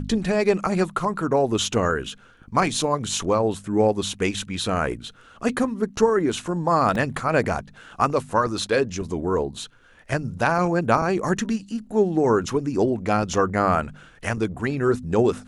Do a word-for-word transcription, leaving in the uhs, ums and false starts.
Tintaggon, I have conquered all the stars. My song swells through all the space besides. I come victorious from Mon and Kanagat on the farthest edge of the worlds. And thou and I are to be equal lords when the old gods are gone, and the green earth knoweth